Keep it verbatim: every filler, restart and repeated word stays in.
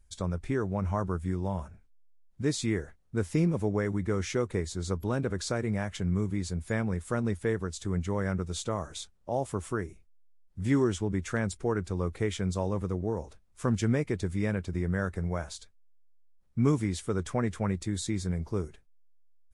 on the Pier one Harbor View lawn. This year, the theme of Away We Go showcases a blend of exciting action movies and family-friendly favorites to enjoy under the stars, all for free. Viewers will be transported to locations all over the world, from Jamaica to Vienna to the American West. Movies for the twenty twenty-two season include